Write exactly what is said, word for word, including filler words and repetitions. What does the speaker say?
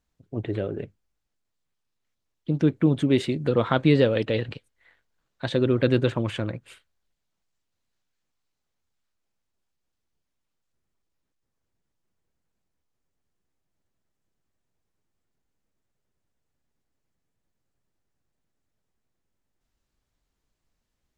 উঠে যাওয়া যায়, কিন্তু একটু উঁচু বেশি, ধরো হাঁপিয়ে যাওয়া এটাই আর কি। আশা করি ওটাতে তো সমস্যা নাই।